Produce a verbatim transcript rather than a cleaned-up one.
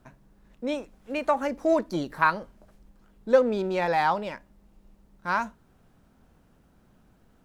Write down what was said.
นี่นี่ต้องให้พูดกี่ครั้งเรื่องมีเมียแล้วเนี่ยฮะ